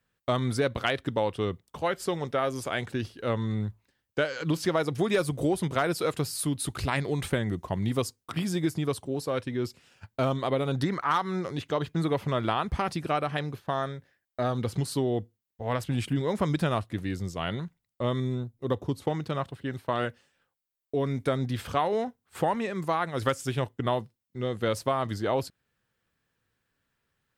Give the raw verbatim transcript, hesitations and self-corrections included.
ähm, sehr breit gebaute Kreuzung und da ist es eigentlich, ähm, da, lustigerweise, obwohl die ja so groß und breit ist, öfters zu, zu kleinen Unfällen gekommen. Nie was Riesiges, nie was Großartiges. Ähm, aber dann an dem Abend, und ich glaube, ich bin sogar von einer LAN-Party gerade heimgefahren, ähm, das muss so, boah, lass mich nicht lügen, irgendwann Mitternacht gewesen sein. Ähm, oder kurz vor Mitternacht auf jeden Fall. Und dann die Frau vor mir im Wagen, also ich weiß jetzt nicht noch genau, ne, wer es war, wie sie aussieht.